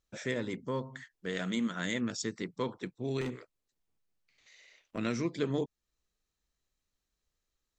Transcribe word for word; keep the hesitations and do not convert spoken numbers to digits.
fait à l'époque, Béhamim Haem, à cette époque de Pourim, on ajoute le mot